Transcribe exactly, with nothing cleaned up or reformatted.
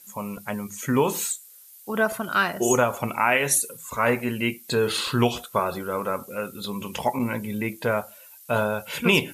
von einem Fluss oder von Eis oder von Eis freigelegte Schlucht quasi oder oder äh, so, so ein trockengelegter äh, nee